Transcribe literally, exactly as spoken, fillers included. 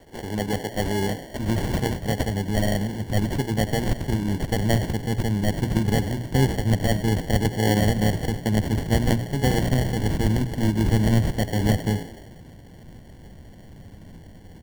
Media pokazuje bliższą pracę dla naszych obywateli i czternaście procent na Kubi Brazil. To jest tak naprawdę ustawa na wszystko na systemie. Udało się, że sejmiki i duże miasta, powiaty